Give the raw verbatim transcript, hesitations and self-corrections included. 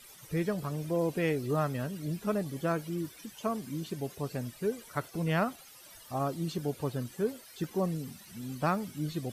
배정 방법에 의하면 인터넷 무작위 추첨 이십오 퍼센트, 각 분야 이십오 퍼센트, 집권당 이십오